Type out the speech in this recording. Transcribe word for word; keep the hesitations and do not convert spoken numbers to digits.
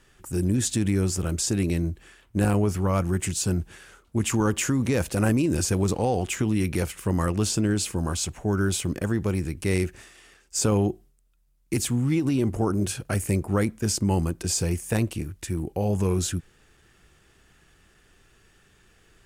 The new studios that I'm sitting in now with Rod Richardson, which were a true gift. And I mean this, it was all truly a gift from our listeners, from our supporters, from everybody that gave. So it's really important, I think, right this moment to say thank you to all those who